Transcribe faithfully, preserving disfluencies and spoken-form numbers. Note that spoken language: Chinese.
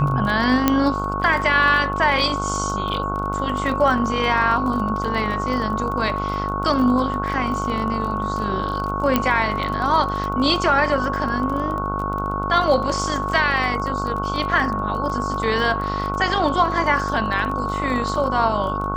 可能大家在一起出去逛街啊或什么之类的，这些人就会更多的去看一些那种就是贵价一点的，然后你久而久之可能，但我不是在就是批判什么，我只是觉得在这种状态下很难不去受到